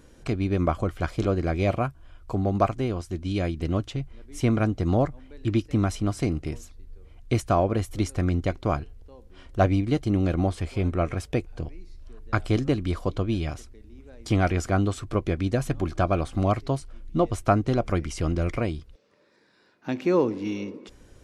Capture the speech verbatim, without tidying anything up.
que viven bajo el flagelo de la guerra, con bombardeos de día y de noche, siembran temor y víctimas inocentes. Esta obra es tristemente actual. La Biblia tiene un hermoso ejemplo al respecto, aquel del viejo Tobías, quien arriesgando su propia vida sepultaba a los muertos, no obstante la prohibición del rey.